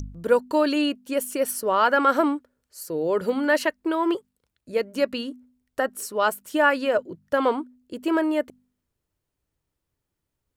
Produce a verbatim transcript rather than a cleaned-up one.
Broccoli इत्यस्य स्वादमहं सोढुं न शक्नोमि, यद्यपि तत् स्वास्थ्याय उत्तमम् इति मन्यते।